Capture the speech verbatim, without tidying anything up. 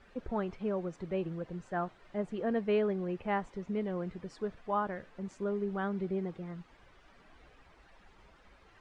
a point Hale was debating with himself as he unavailingly cast his minnow into the swift water and slowly wound it in again.